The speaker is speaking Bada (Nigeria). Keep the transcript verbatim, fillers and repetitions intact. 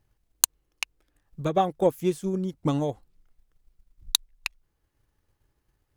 Babang kof Yesu ni kpang o.